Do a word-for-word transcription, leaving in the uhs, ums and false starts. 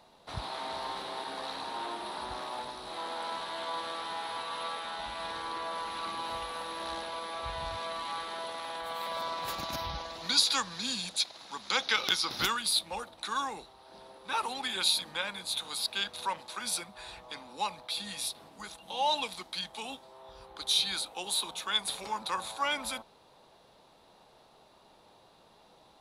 Mister Meat, Rebecca is a very smart girl. Not only has she managed to escape from prison in one piece with all of the people, but she has also transformed her friends into